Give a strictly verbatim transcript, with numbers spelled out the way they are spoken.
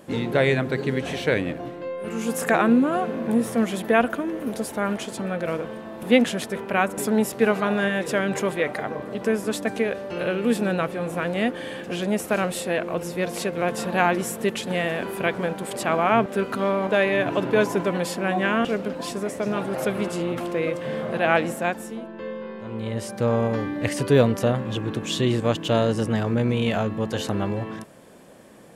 i daje nam takie wyciszenie. Różycka Anna, jestem rzeźbiarką, dostałam trzecią nagrodę. Większość tych prac są inspirowane ciałem człowieka i to jest dość takie luźne nawiązanie, że nie staram się odzwierciedlać realistycznie fragmentów ciała, tylko daję odbiorcy do myślenia, żeby się zastanowił, co widzi w tej realizacji. Dla mnie jest to ekscytujące, żeby tu przyjść, zwłaszcza ze znajomymi albo też samemu.